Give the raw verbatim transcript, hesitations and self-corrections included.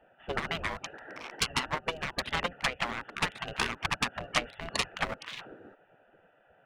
Simply note, there will be an opportunity for you to ask questions after the presentation is over.